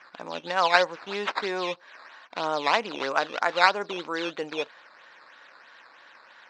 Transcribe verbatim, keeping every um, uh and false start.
I'm like, no, I refuse to uh, lie to you. I'd, I'd rather be rude than be a